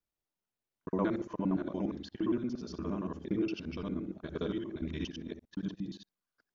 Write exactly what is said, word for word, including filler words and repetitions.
Programming from my own experience as a learner of English and German, I value engaging activities